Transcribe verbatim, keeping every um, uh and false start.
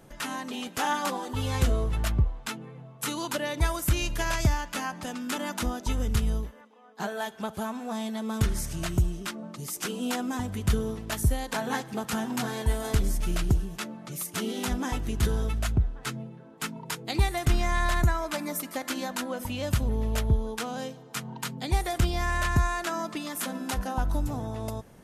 Anita onio. Tu brenya usika ya kapemere koji wenio. I like my palm wine and my whiskey. Whiskey and my pito. I said I like my palm wine and my whiskey. Whiskey and my pito. Enya de biana obenya sikati ya buwe fiefu boy. Enya de biana obenya samaka wakomo.